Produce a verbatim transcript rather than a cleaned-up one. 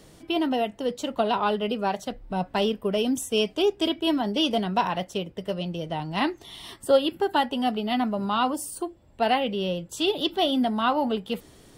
திருப்பியும் நம்ம எடுத்து வச்சிருக்கோம்ல ஆல்ரெடி வரைச்ச பயிர் கூடையும் சேர்த்து திருப்பியும் வந்து இதை நம்ம அரைச்சி எடுத்துக்க வேண்டியதாங்க. ஸோ இப்போ பார்த்தீங்க அப்படின்னா நம்ம மாவு சூப்பராக ரெடி ஆயிடுச்சு. இப்போ இந்த மாவு உங்களுக்கு